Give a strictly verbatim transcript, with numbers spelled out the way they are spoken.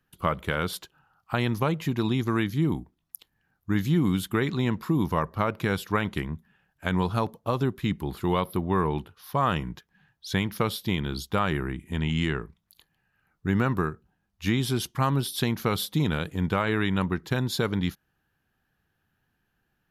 podcast, I invite you to leave a review. Reviews greatly improve our podcast ranking and will help other people throughout the world find Saint Faustina's Diary in a Year. Remember, Jesus promised Saint Faustina in Diary number ten seventy-five